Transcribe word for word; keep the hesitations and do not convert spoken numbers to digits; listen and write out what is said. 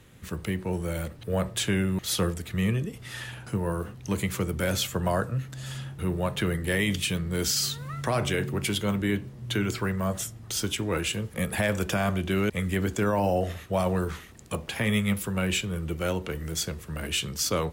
For people that want to serve the community, who are looking for the best for Martin, who want to engage in this project, which is going to be a two to three month situation, and have the time to do it and give it their all while we're obtaining information and developing this information. So